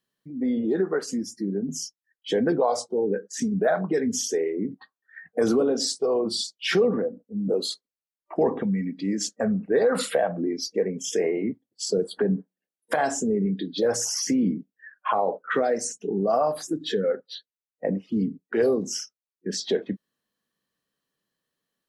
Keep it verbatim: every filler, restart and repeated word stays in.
the university students, sharing the gospel, that seeing them getting saved, as well as those children in those poor communities and their families getting saved. So it's been fascinating to just see how Christ loves the church and he builds his church.